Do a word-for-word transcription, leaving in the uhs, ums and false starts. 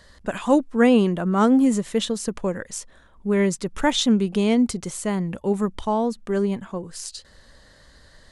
But hope reigned among his official supporters, whereas depression began to descend over Paul's brilliant host.